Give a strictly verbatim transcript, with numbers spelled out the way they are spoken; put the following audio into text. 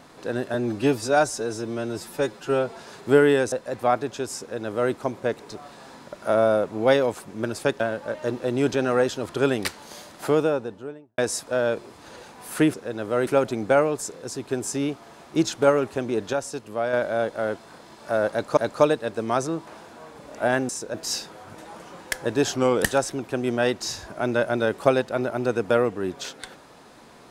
And, and gives us as a manufacturer various advantages in a very compact uh, way of manufacturing a, a new generation of drilling. Further, the drilling has uh, free in a very floating barrels, as you can see. Each barrel can be adjusted via a, a, a, a collet at the muzzle, and at additional adjustment can be made under, under a collet under, under the barrel breech.